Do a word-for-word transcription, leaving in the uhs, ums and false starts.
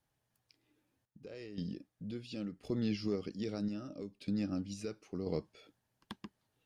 Daei devient le premier joueur iranien à obtenir un visa pour l'Europe.